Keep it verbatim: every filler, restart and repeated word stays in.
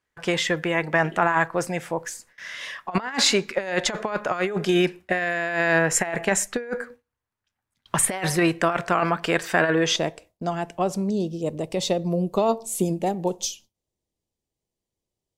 későbbiekben találkozni fogsz. A másik ö, csapat a jogi ö, szerkesztők, a szerzői tartalmakért felelősek. Na hát az még érdekesebb munka, szinten, bocs,